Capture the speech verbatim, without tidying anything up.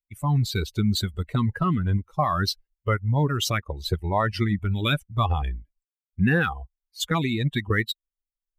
Phone systems have become common in cars, but motorcycles have largely been left behind. Now, Scully integrates